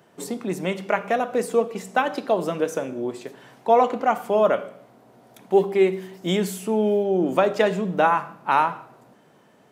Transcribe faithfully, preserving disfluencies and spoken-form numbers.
simplesmente para aquela pessoa que está te causando essa angústia. Coloque para fora, porque isso vai te ajudar a